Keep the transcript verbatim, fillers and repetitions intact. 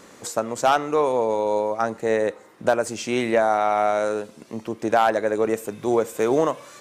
Stanno usando anche dalla Sicilia, in tutta Italia, categorie F due, F uno,